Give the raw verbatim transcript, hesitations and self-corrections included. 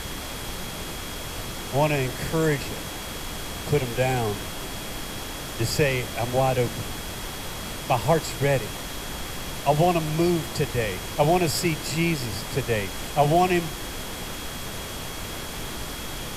I want to encourage you. Put them down. Just say, I'm wide open. My heart's ready. I want to move today. I want to see Jesus today. I want him